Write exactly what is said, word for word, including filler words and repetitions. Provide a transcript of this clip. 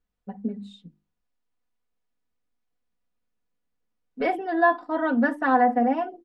ما كملتش. باذن الله اتخرج بس على سلام،